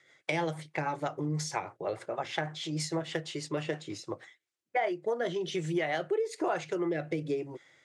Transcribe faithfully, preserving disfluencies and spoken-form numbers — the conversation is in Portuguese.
Ela ficava um saco, ela ficava chatíssima, chatíssima, chatíssima. E aí, quando a gente via ela por isso que eu acho que eu não me apeguei muito.